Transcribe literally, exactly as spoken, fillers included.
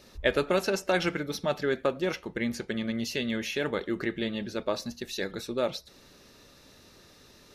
Этот процесс также предусматривает поддержку принципа ненанесения ущерба и укрепление безопасности всех государств.